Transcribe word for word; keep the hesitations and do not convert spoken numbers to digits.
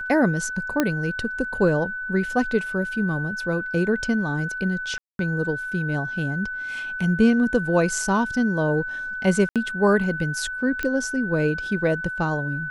Aramis accordingly took the quill, reflected for a few moments, wrote eight or ten lines in a charming little female hand, and then with a voice soft and low, as if each word had been scrupulously weighed, he read the following.